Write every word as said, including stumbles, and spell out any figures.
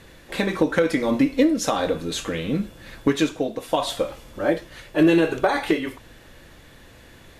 chemical coating on the inside of the screen, which is called the phosphor, right? And then at the back here, you've